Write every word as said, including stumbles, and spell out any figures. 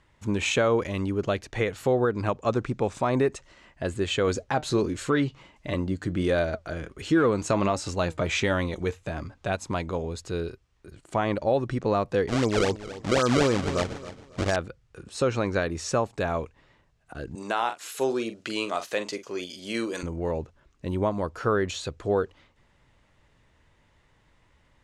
from the show and you would like to pay it forward and help other people find it, as this show is absolutely free and you could be a, a hero in someone else's life by sharing it with them. That's my goal, is to find all the people out there in the world, there are millions of them, who have social anxiety, self-doubt, uh, not fully being authentically you in the world, and you want more courage, support,